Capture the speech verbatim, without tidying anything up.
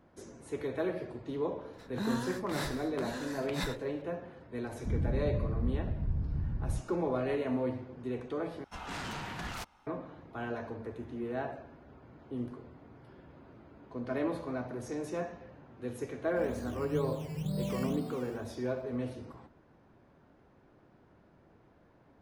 Secretario Ejecutivo del Consejo Nacional de la Agenda veinte treinta de la Secretaría de Economía, así como Valeria Moy, Directora General para la Competitividad I N C O. Contaremos con la presencia del Secretario de Desarrollo Económico de la Ciudad de México,